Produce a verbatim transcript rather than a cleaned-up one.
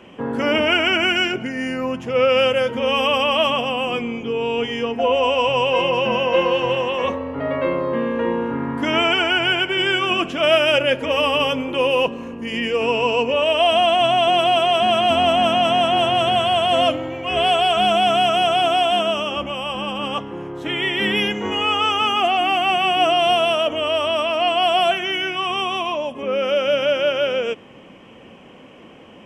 Che più cercando io vo, che più cercando io vo, mamma, sì mamma, io ve.